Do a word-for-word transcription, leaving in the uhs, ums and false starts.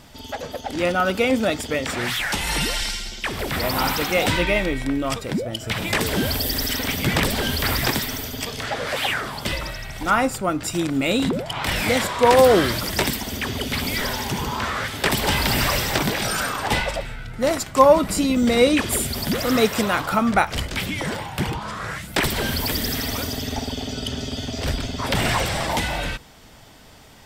Yeah, no, the game's not expensive. Yeah, no, the, ga the game is not expensive. Nice one, teammate. Let's go. Let's go, teammates. We're making that comeback.